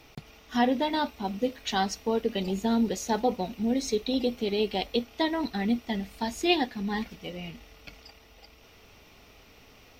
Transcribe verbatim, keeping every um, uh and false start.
ހަރުދަނާ ޕަބްލިކް ޓްރާންސްޕޯޓުގެ ނިޒާމުގެ ސަބަބުން މުޅި ސިޓީގެ ތެރޭގައި އެއްތަނުން އަނެއްތަނު ފަސޭހަ ކަމާއެކު ދެވޭނެ